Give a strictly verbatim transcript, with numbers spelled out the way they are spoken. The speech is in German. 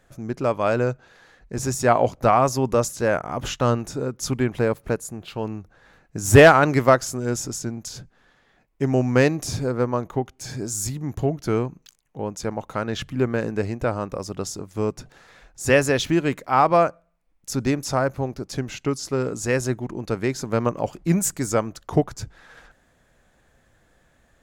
Mittlerweile ist es ja auch da so, dass der Abstand äh, zu den Playoff-Plätzen schon sehr angewachsen ist. Es sind im Moment, äh, wenn man guckt, sieben Punkte und sie haben auch keine Spiele mehr in der Hinterhand. Also das wird sehr, sehr schwierig. Aber zu dem Zeitpunkt Tim Stützle sehr, sehr gut unterwegs. Und wenn man auch insgesamt guckt,